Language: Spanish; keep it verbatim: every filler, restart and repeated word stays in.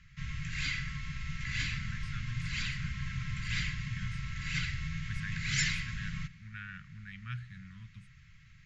Pues ahí puedes tener una, una imagen, ¿no? Tu